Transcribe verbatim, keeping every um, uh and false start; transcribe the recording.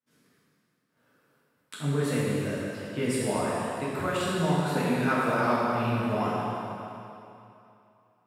I'm going to say neither. Here's why. The question marks that you have are out main one.